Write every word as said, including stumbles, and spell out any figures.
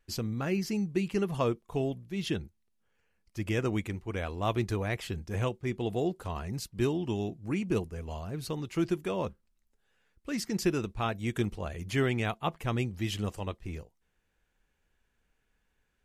this amazing beacon of hope called Vision. Together we can put our love into action to help people of all kinds build or rebuild their lives on the truth of God. Please consider the part you can play during our upcoming Vision-a-thon appeal.